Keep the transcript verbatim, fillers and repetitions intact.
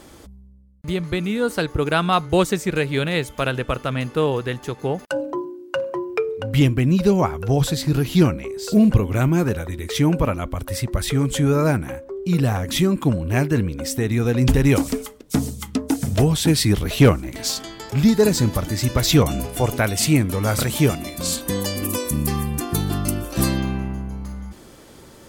Bienvenidos al programa Voces y Regiones para el departamento del Chocó. Bienvenido a Voces y Regiones, un programa de la Dirección para la Participación Ciudadana y la Acción Comunal del Ministerio del Interior. Voces y Regiones, líderes en participación, fortaleciendo las regiones.